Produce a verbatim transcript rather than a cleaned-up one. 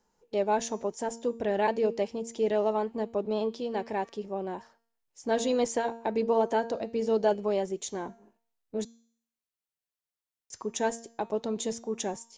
Je vášho podcastu pre radiotechnicky relevantné podmienky na krátkych vlnách. Snažíme sa, aby bola táto epizóda dvojazyčná. Vždy českú časť a potom českú časť.